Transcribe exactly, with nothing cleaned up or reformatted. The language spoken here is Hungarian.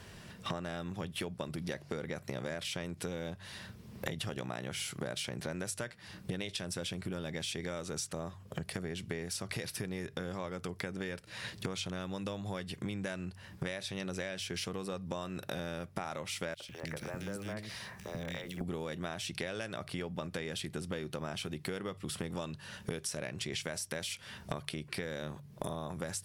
hanem hogy jobban tudják pörgetni a versenyt, egy hagyományos versenyt rendeztek. Ugye a négy verseny különlegessége az, ezt a kevésbé szakértő hallgató kedvéért gyorsan elmondom, hogy minden versenyen az első sorozatban páros versenyeket rendeznek, egy ugró egy másik ellen, aki jobban teljesít, az bejut a második körbe, plusz még van öt szerencsés vesztes, akik a